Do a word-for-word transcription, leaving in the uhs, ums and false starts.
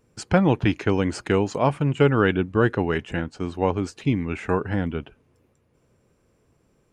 His penalty-killing skills often generated breakaway chances while his team was short-handed.